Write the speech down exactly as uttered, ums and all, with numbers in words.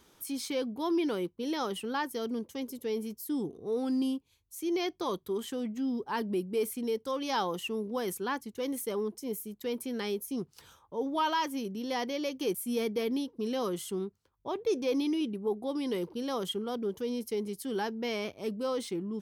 ti ṣe gómìnà ìpínlẹ̀ Ọ̀ṣun láti ọdún twenty twenty-two, òun ni sínétọ̀ tó ṣojú agbègbè Senatorial Ọ̀ṣun West láti twenty seventeen sí twenty nineteen. Ó wá láti ìdílé Adeleke ti Ẹdẹ ní ìpínlẹ̀ Ọ̀ṣun. Ó díje nínú ìdìbò gómìnà ìpínlẹ̀ Ọ̀ṣun lọ́dún twenty twenty-two lábẹ́ ẹgbẹ́ òṣèlú